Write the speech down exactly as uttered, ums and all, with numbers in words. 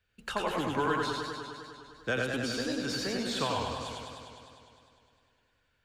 colorful birds that has been singing the same songs